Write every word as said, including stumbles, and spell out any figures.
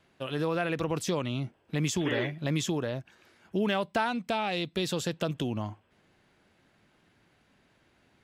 Le devo dare le proporzioni? Le misure? Sì. Le misure? uno e ottanta e peso settantuno.